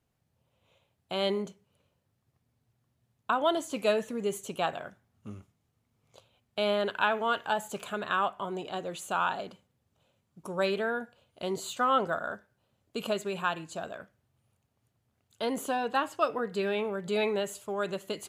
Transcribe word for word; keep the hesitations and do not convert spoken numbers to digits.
And I want us to go through this together. Mm. And I want us to come out on the other side greater and stronger because we had each other. And so that's what we're doing. We're doing this for the Fitz